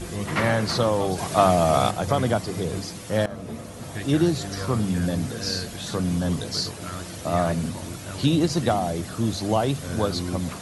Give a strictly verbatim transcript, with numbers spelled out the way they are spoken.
And so uh, I finally got to his, and it is tremendous, tremendous. Um, he is a guy whose life was completely